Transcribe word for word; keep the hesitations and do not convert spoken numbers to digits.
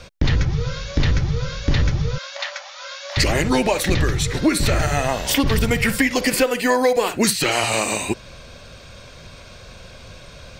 Giant robot slippers with sound. Slippers that make your feet look and sound like you're a robot with sound.